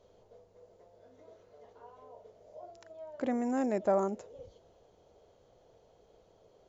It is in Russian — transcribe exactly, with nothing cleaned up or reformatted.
криминальный талант